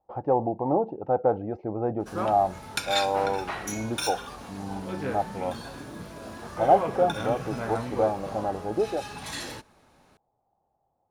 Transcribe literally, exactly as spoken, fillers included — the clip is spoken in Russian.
хотел бы упомянуть, это опять же, если вы зайдете на э, лицо нашего каналчика, да, то есть вот сюда на канале зайдете,